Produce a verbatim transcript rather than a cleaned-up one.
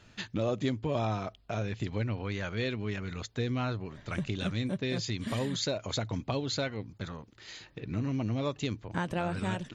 No ha dado tiempo a, a decir, bueno, voy a ver, voy a ver los temas voy, tranquilamente, sin pausa, o sea, con pausa, con, pero eh, no, no, no me ha dado tiempo. A trabajar.